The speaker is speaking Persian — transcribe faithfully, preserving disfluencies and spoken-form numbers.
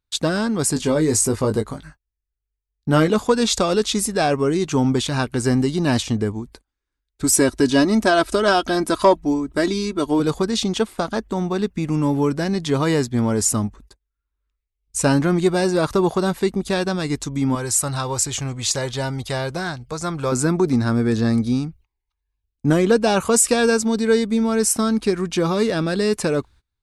داشتن واسه جای استفاده کنن. نایلا خودش تا حالا چیزی درباره جنبش حق زندگی نشنیده بود. تو سقط جنین طرفدار حق انتخاب بود، ولی به قول خودش اینجا فقط دنبال بیرون آوردن جهای از بیمارستان بود. سندرا میگه بعضی وقتا با خودم فکر میکردم اگه تو بیمارستان حواسشون رو بیشتر جمع میکردن بازم لازم بود این همه بجنگیم. نایلا درخواست کرد از مدیرای بیمارستان که رو جاهای عمل تراک